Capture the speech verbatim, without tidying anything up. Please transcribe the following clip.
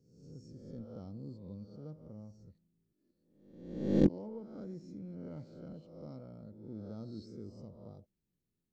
sessenta anos, bancos da praça. Logo aparecia um engraxate para cuidar dos seus sapatos.